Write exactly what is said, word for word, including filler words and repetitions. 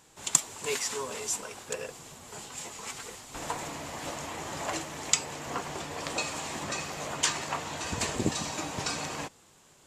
makes noise like that.